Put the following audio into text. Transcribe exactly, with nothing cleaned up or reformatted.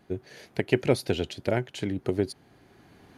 takie proste rzeczy, tak? Czyli powiedz